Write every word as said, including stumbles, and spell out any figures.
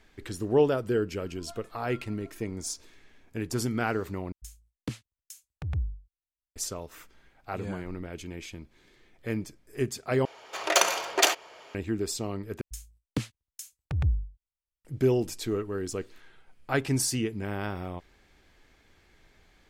Because the world out there judges, but I can make things, and it doesn't matter if no one myself out of yeah. my own imagination. And it's, I, I hear this song at the build to it where he's like, I can see it now.